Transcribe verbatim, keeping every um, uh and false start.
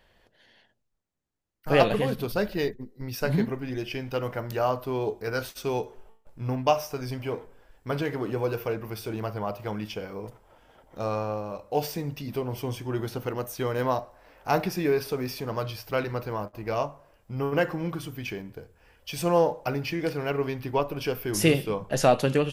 Poi Ah, a alla fine... proposito, sai che mi sa che Mhm. proprio di recente hanno cambiato e adesso non basta, ad esempio, immagina che io voglia fare il professore di matematica a un liceo. Eh, ho sentito, non sono sicuro di questa affermazione, ma anche se io adesso avessi una magistrale in matematica, non è comunque sufficiente. Ci sono all'incirca, se non erro, ventiquattro C F U, Sì, giusto? esatto, ventiquattro